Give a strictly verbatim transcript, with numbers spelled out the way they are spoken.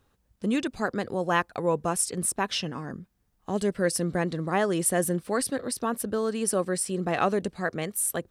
The new department will lack a robust inspection arm. Alderperson Brendan Riley says enforcement responsibilities overseen by other departments, like